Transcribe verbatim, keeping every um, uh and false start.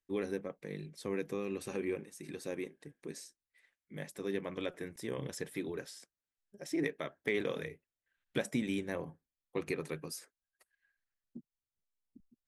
figuras de papel, sobre todo los aviones y los avientes, pues me ha estado llamando la atención hacer figuras así de papel o de plastilina o cualquier otra cosa.